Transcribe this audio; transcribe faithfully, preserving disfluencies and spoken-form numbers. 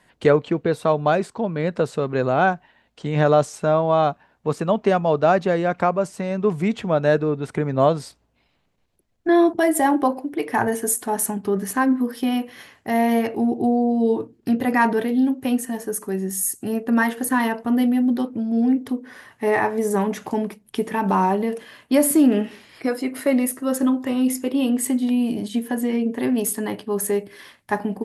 que é o que o pessoal mais comenta sobre lá, que em relação a você não ter a maldade, aí acaba sendo vítima, né, do- dos criminosos. Não, pois é, um pouco complicada essa situação toda, sabe? Porque é, o, o empregador, ele não pensa nessas coisas. Ainda mais, tipo assim, ah, a pandemia mudou muito é, a visão de como que, que trabalha. E assim, eu fico feliz que você não tenha experiência de, de fazer entrevista, né? Que você tá com